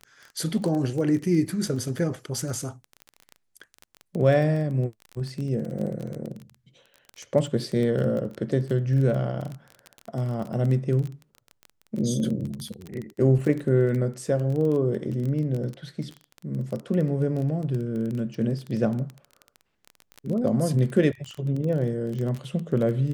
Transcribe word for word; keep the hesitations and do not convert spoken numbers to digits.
Surtout quand je vois l'été et tout, ça me, ça me fait un peu penser à ça. Ouais, moi aussi, euh, je pense que c'est euh, peut-être dû à, à, à la météo ou- Sûrement, sûrement. et, et au fait que notre cerveau élimine tout ce qui se- enfin, tous les mauvais moments de notre jeunesse, bizarrement. Ouais, Bizarrement, je c'est n'ai que les bons souvenirs et euh, j'ai l'impression que la vie